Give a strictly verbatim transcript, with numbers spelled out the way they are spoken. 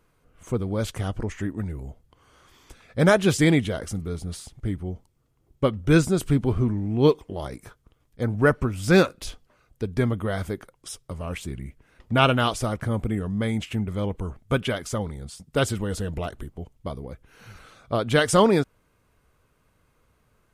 for the West Capitol Street renewal. And not just any Jackson business people, but business people who look like and represent the demographics of our city. Not an outside company or mainstream developer, but Jacksonians. That's his way of saying black people, by the way. Uh, Jacksonians